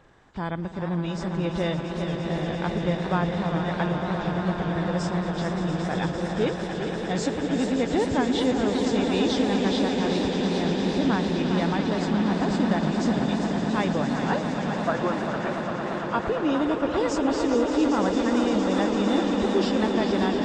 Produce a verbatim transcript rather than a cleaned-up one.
ආරම්භ කරමු මේ සතියේට අපිට වාර්තා වන අලුත් කතාවන් පිළිබඳව සාකච්ඡා කිරීම බලාපොරොත්තු සුපුරුදු විදිහට ප්‍රංශීය ප්‍රෝසේවයේ ශ්‍රී ලංකා ශාඛාවේ පිටින් මාධ්‍යවේදී අමාත්‍යංශ මහතා සූදානම් සිටිනවා. ආයුබෝවන්. අපි මේ වෙනකොට සමස්ත ලෝකීයම අවධානය යොමු වෙලා තියෙන ශ්‍රී ලංකා ජනාධිපති